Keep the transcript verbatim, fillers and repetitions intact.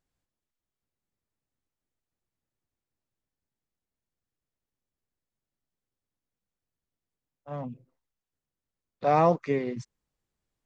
Ah, ah, ok.